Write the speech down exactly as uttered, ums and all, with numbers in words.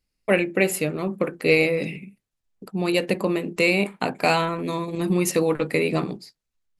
por el precio, ¿no? Porque, como ya te comenté, acá no, no es muy seguro que digamos.